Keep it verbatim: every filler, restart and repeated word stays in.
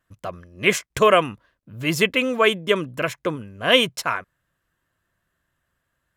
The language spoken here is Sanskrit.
तं निष्ठुरं विसिटिङ्ग् वैद्यं द्रष्टुं न इच्छामि।